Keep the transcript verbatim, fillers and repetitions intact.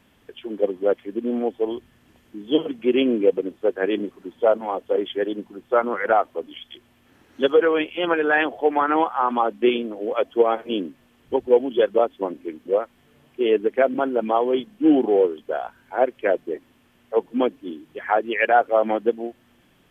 چونکە ڕزگارکردنی مووسڵ زۆر گرنگە بەنسبەت هەرێمی کوردستان و ئاسایش هەرێمی کوردستان و عێراق بەگشتی لەبەرەوەی ئێمە لەلایەن خۆمانەوە ئامادەین و ئەتوانین وەکو هەموو جار باسمان کردووە کە هێزەکانمان لە ماوەی دوو ڕۆژدا هەر کاتێک حکوومەتی اتحادی عێراق ئامادە بوو